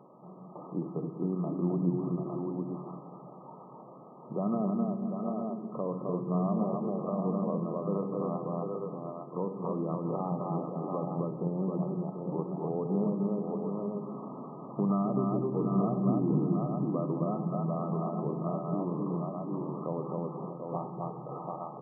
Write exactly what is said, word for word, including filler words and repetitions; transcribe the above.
Riferiti maludi, maludi. Danas, danas, kao što znamo, pravoslavna crkva proslavlja blaženja Gospodnje u narodu poznatiju Barubasa, poznatiju kao